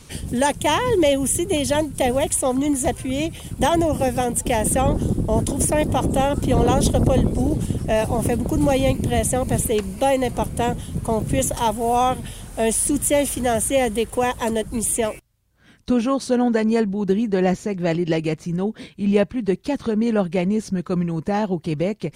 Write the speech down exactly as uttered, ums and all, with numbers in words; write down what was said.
locales, mais aussi des gens d'Outaouais qui sont venus nous appuyer dans nos revendications. On trouve ça important, puis on ne lâchera pas le bout. Euh, on fait beaucoup de moyens de pression parce que c'est bien important qu'on puisse avoir un soutien financier adéquat à notre mission. Toujours selon Daniel Baudry de la S E C Vallée de la Gatineau, il y a plus de quatre mille organismes communautaires au Québec